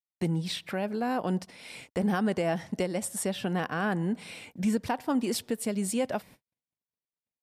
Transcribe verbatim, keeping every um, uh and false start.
The Niche Traveler. Und der Name, der, der lässt es ja schon erahnen. Diese Plattform, die ist spezialisiert auf